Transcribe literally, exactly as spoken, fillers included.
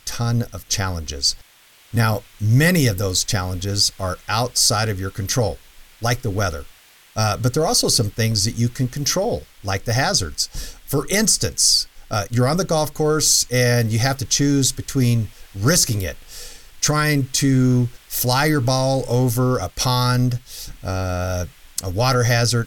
ton of challenges. Now, many of those challenges are outside of your control, like the weather. Uh, but there are also some things that you can control, like the hazards. For instance, uh, you're on the golf course and you have to choose between risking it, trying to fly your ball over a pond, uh, a water hazard,